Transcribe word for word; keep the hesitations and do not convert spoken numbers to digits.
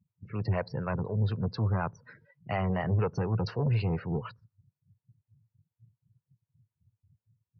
invloed hebt en waar dat onderzoek naartoe gaat en, en hoe, dat, hoe dat vormgegeven wordt.